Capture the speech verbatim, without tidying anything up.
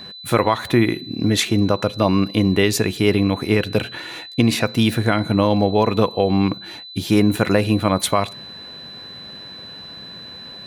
Verwacht u misschien dat er dan in deze regering nog eerder initiatieven gaan genomen worden om geen verlegging van het zwaard?